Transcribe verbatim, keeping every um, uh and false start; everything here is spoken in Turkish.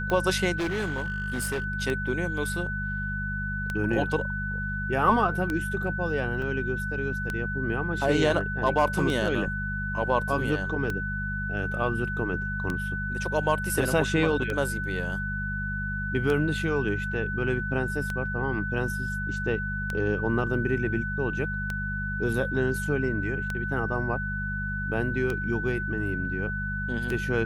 fazla şey dönüyor mu? Cinsel içerik dönüyor mu yoksa Dönüyor. ortada Ya ama tabii üstü kapalı yani. Hani öyle gösteri gösteri yapılmıyor ama şey Hayır yani, yani, yani abartı mı konusu yani? öyle. Abartı mı Absürt yani? komedi. Evet, absürt komedi konusu. Bir de çok abartıysa benim Mesela şey hoşuma oluyor. gitmez gibi ya. Bir bölümde şey oluyor işte, böyle bir prenses var, tamam mı? Prenses işte e, onlardan biriyle birlikte olacak. Özelliklerinizi söyleyin diyor. İşte bir tane adam var. Ben diyor yoga eğitmeniyim diyor. Hı hı. İşte şöyle